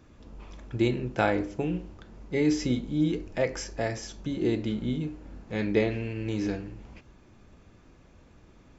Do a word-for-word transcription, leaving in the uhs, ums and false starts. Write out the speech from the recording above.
Din Tai Fung A C E X S P A D E and Denizen